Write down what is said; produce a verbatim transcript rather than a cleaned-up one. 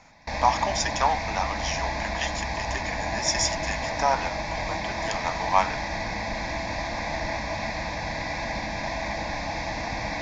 Par conséquent, la religion publique était une nécessité vitale pour maintenir la morale.